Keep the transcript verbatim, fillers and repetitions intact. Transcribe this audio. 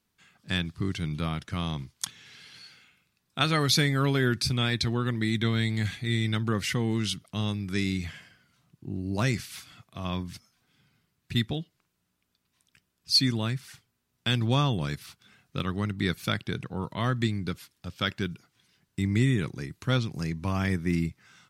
and Putin dot com. As I was saying earlier tonight, we're going to be doing a number of shows on the life of people, sea life, and wildlife that are going to be affected or are being def- affected immediately, presently, by the